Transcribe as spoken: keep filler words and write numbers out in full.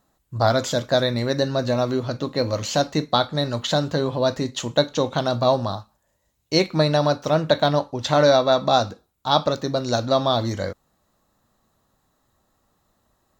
ભારત સરકારે નિવેદનમાં જણાવ્યું હતું કે વરસાદથી પાકને નુકસાન થયું હોવાથી છૂટક ચોખાના ભાવમાં એક મહિનામાં ત્રણ ટકાનો ઉછાળો આવ્યા બાદ આ પ્રતિબંધ લાદવામાં આવી રહ્યો